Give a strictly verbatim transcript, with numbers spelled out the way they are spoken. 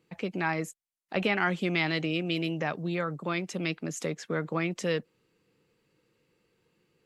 recognize, again, our humanity, meaning that we are going to make mistakes. We're going to